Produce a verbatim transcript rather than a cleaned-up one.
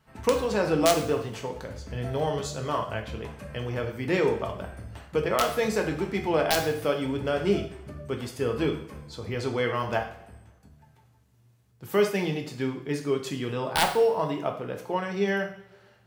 Pro Tools has a lot of built-in shortcuts, an enormous amount actually, and we have a video about that. But there are things that the good people at Avid thought you would not need, but you still do. So here's a way around that. The first thing you need to do is go to your little apple on the upper left corner here,